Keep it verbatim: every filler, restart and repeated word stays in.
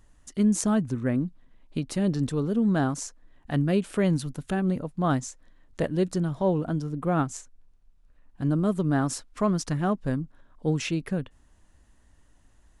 Inside the ring, he turned into a little mouse and made friends with the family of mice that lived in a hole under the grass. And the mother mouse promised to help him all she could.